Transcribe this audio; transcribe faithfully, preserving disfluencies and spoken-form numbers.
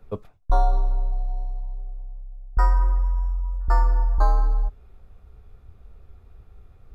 Hop.